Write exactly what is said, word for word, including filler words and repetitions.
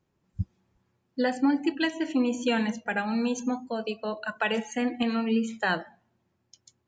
Las múltiples definiciones para un mismo código aparecen en un listado.